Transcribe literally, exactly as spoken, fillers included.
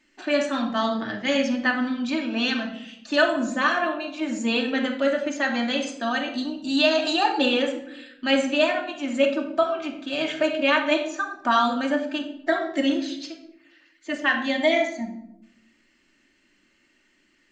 Fui a São Paulo uma vez, a gente estava num dilema que ousaram me dizer, mas depois eu fui sabendo a história e e é e é mesmo, mas vieram me dizer que o pão de queijo foi criado em São Paulo, mas eu fiquei tão triste. Você sabia dessa?